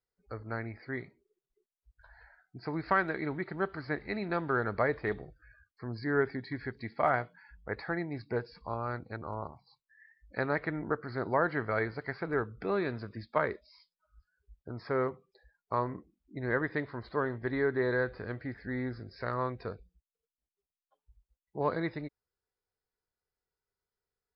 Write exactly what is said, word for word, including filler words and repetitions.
of ninety-three. And so we find that you know we can represent any number in a byte table from zero through two fifty-five by turning these bits on and off. And I can represent larger values. Like I said, there are billions of these bytes. And so, um, you know, everything from storing video data to M P threes and sound to, well, anything.